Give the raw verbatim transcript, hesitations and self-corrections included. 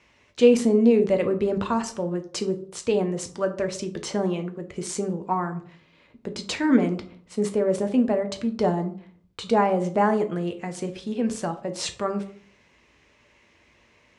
Jason knew that it would be impossible to withstand this bloodthirsty battalion with his single arm, but determined, since there was nothing better to be done, to die as valiantly as if he himself had sprung